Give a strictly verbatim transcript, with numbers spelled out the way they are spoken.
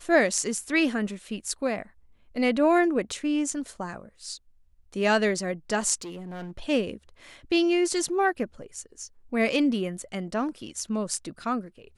First is three hundred feet square, and adorned with trees and flowers. The others are dusty and unpaved, being used as marketplaces, where Indians and donkeys most do congregate.